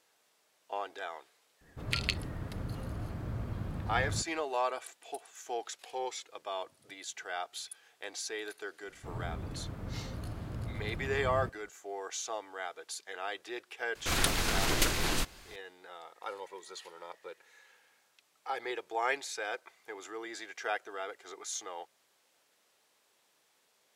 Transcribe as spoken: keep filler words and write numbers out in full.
on down. I have seen a lot of po- folks post about these traps and say that they're good for rabbits. Maybe they are good for some rabbits, and I did catch rabbits in, uh, I don't know if it was this one or not, but I made a blind set. It was really easy to track the rabbit because it was snow.